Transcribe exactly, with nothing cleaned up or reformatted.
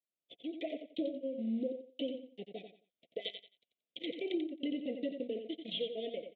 You guys don't know nothing about that. Anyway, ladies and gentlemen, this is your honor.